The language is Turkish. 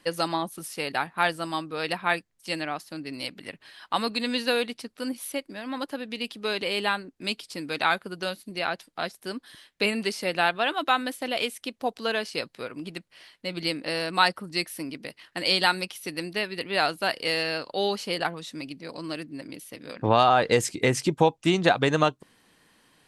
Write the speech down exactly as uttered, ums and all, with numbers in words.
Ya zamansız şeyler. Her zaman böyle her jenerasyon dinleyebilir. Ama günümüzde öyle çıktığını hissetmiyorum ama tabii bir iki böyle eğlenmek için böyle arkada dönsün diye aç- açtığım benim de şeyler var ama ben mesela eski poplara şey yapıyorum. Gidip ne bileyim e, Michael Jackson gibi. Hani eğlenmek istediğimde bir- biraz da e, o şeyler hoşuma gidiyor. Onları dinlemeyi seviyorum. Vay, eski eski pop deyince benim